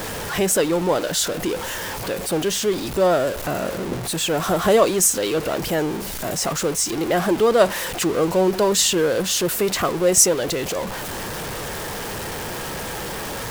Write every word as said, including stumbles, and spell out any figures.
黑色幽默的设定。对，总之是一个呃，就是很很有意思的一个短篇呃小说集，里面很多的主人公都是是非常规性的这种